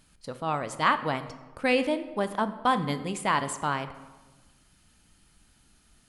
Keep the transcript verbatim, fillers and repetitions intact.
So far as that went, Craven was abundantly satisfied.